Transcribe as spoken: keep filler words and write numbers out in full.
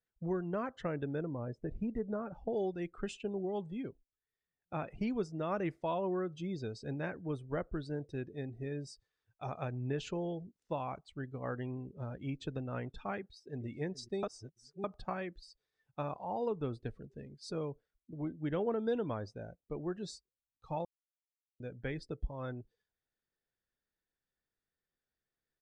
we're not trying to minimize that he did not hold a Christian worldview. Uh, he was not a follower of Jesus, and that was represented in his uh, initial thoughts regarding uh, each of the nine types and the instincts, subtypes, uh, all of those different things. So we, we don't want to minimize that, but we're just calling that based upon